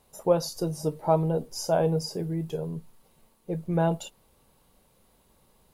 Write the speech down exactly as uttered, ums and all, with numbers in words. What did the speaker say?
Southwest is the prominent Sinai region, a mountainous